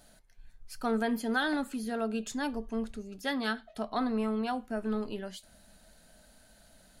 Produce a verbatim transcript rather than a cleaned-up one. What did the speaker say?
Z konwencjonalno-fizjologicznego punktu widzenia to on mię miał pewną ilość